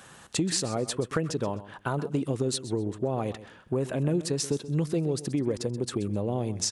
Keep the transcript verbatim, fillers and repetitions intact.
Two sides were printed on, and the others ruled wide, with a notice that nothing was to be written between the lines.